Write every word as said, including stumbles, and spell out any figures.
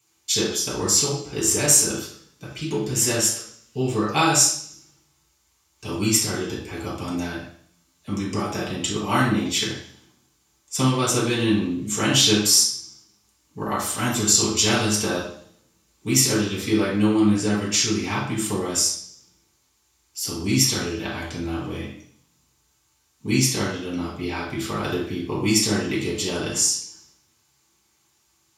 that were so possessive, that people possessed over us, that we started to pick up on that and we brought that into our nature. Some of us have been in friendships where our friends were so jealous that we started to feel like no one is ever truly happy for us. So we started to act in that way. We started to not be happy for other people. We started to get jealous.